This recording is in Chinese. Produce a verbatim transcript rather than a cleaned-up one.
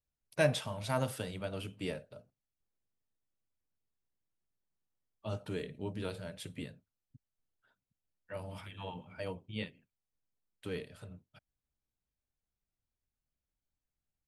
但长沙的粉一般都是扁的。啊，对，我比较喜欢吃扁的。然后还有还有面，对，很